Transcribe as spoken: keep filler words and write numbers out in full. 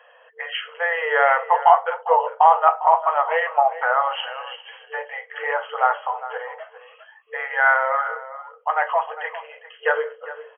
Et je voulais, euh, pour, pour honorer mon père, je, je faisais des prières sur la santé. Et euh, on a constaté qu'il y avait